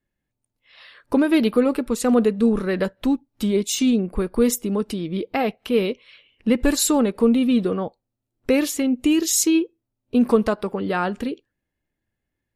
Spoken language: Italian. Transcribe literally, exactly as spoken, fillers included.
Come vedi, quello che possiamo dedurre da tutti e cinque questi motivi è che le persone condividono per sentirsi in contatto con gli altri,